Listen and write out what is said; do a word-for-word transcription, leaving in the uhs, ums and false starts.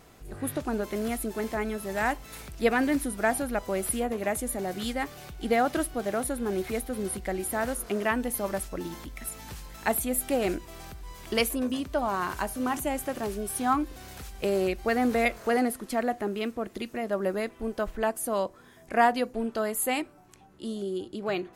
justo cuando tenía cincuenta años de edad, llevando en sus brazos la poesía de Gracias a la Vida y de otros poderosos manifiestos musicalizados en grandes obras políticas. Así es que les invito a, a sumarse a esta transmisión. Eh, pueden ver, pueden escucharla también por doble u doble u doble u punto flaxo radio punto es y, y bueno,